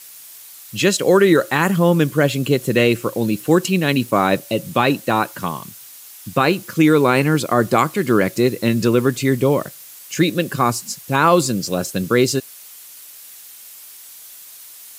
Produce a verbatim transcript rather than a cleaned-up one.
Just order your at-home impression kit today for only fourteen ninety-five at Byte dot com. Byte clear liners are doctor-directed and delivered to your door. Treatment costs thousands less than braces.